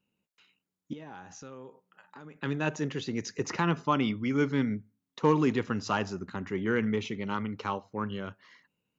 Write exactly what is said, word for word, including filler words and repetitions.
Yeah, so I mean I mean that's interesting. It's it's kind of funny. We live in totally different sides of the country. You're in Michigan, I'm in California.